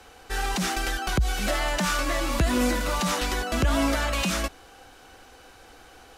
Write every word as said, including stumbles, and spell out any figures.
that I'm invincible. Nobody